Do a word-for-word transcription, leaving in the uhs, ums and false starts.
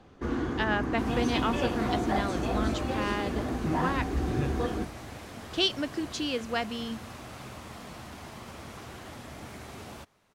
Uh, Beth Bennett, also from S N L, is Launchpad. Whack. Kate Micucci is Webby.